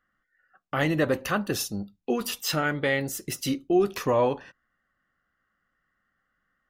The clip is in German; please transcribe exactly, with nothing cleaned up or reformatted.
Eine der bekanntesten Old-Time-Bands ist die Old Crow.